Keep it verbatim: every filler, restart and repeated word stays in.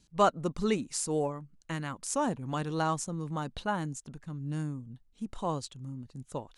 But the police or an outsider might allow some of my plans to become known. He paused a moment in thought.